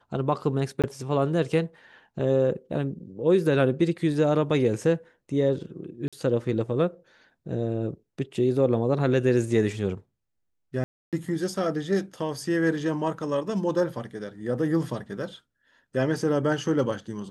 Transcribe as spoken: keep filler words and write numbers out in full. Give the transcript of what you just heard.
Hani bakım ekspertizi falan derken e, yani o yüzden hani bir iki yüze araba gelse diğer üst tarafıyla falan e, bütçeyi zorlamadan hallederiz diye düşünüyorum. Yani iki yüze sadece tavsiye vereceğim markalarda model fark eder ya da yıl fark eder. Yani mesela ben şöyle başlayayım o zaman.